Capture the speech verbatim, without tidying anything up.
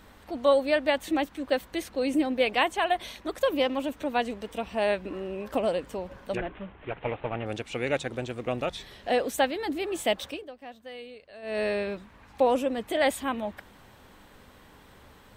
bo uwielbia trzymać piłkę w pysku i z nią biegać, ale no kto wie, może wprowadziłby trochę kolorytu do jak, meczu. Jak to losowanie będzie przebiegać? Jak będzie wyglądać? E, ustawimy dwie miseczki, do każdej e, położymy tyle samo